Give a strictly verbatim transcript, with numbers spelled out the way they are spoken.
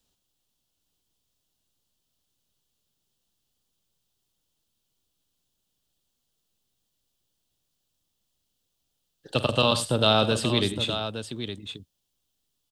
È stata tosta da, da seguire, dici.